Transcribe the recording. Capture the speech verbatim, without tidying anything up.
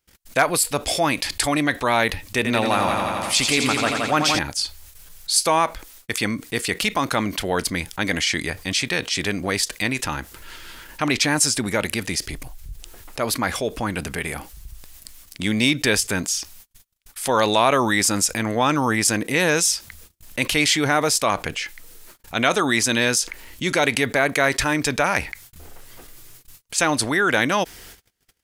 That was the point. Tony McBride didn't allow it. She gave me like one chance. Stop. If you if you keep on coming towards me, I'm going to shoot you. And she did. She didn't waste any time. How many chances do we got to give these people? That was my whole point of the video. You need distance for a lot of reasons. And one reason is in case you have a stoppage. Another reason is you got to give bad guy time to die. Sounds weird, I know.